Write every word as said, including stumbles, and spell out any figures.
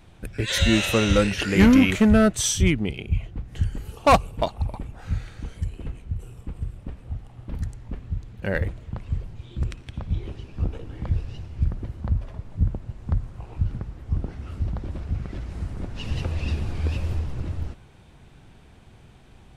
Excuse for lunch, lady. You cannot see me. Ha ha ha. Alright.